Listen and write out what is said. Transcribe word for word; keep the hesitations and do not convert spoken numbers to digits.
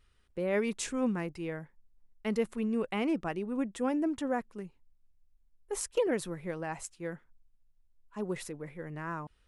Very true, my dear. And if we knew anybody, we would join them directly. The Skinners were here last year. I wish they were here now.